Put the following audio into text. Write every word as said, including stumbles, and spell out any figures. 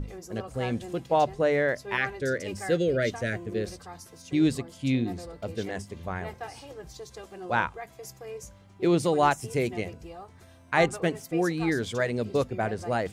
An acclaimed football player, so actor, and civil rights activist, he was accused of domestic violence. Thought, hey, let's just open a wow. breakfast place. It was a lot to take in. I had spent four years writing a book about his life,